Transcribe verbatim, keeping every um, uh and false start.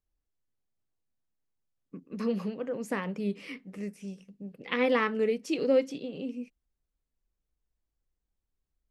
Bong bóng bất động sản thì, thì thì ai làm người đấy chịu thôi chị.